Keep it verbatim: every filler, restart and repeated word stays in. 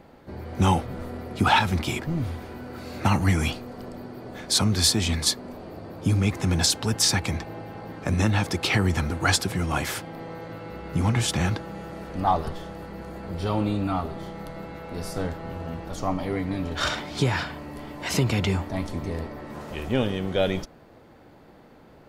No, you haven't, Gabe. Hmm. Not really. Some decisions, you make them in a split second, and then have to carry them the rest of your life. You understand? Knowledge. Johnny knowledge. Yes, sir. Mm-hmm. That's why I'm an Area Ninja. Yeah, I think I do. Thank you, Gabe. Yeah, you don't even got any...